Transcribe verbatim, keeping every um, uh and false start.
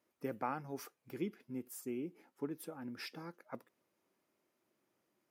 Der Bahnhof Griebnitzsee wurde zu einem stark ab